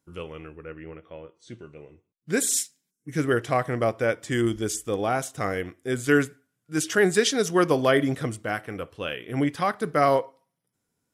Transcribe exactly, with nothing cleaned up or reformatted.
villain or whatever you want to call it, super villain. This, because we were talking about that too, this the last time, is there's this transition is where the lighting comes back into play. And we talked about